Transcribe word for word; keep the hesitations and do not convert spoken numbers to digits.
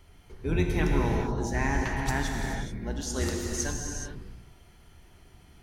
Unicameral Azad Kashmir Legislative Assembly.